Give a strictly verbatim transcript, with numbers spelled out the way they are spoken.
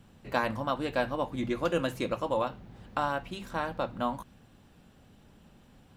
การเขามาผู้จัดการเขาบอกอยู่ดีเขาเดินมาเสียบแล้วเขาบอกว่าอ่าพี่คะแบบน้อง